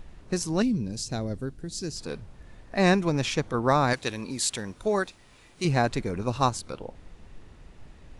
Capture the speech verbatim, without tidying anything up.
His lameness, however, persisted, and when the ship arrived at an eastern port, he had to go to the hospital.